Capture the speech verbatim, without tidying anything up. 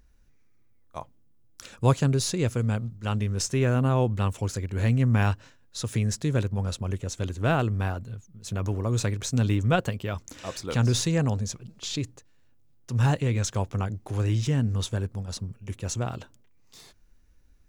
ja. Vad kan du se för med bland investerarna och bland folk säkert du hänger med, så finns det ju väldigt många som har lyckats väldigt väl med sina bolag och säkert sina liv med, tänker jag. Absolut. Kan du se någonting som, shit, de här egenskaperna går igen hos väldigt många som lyckas väl?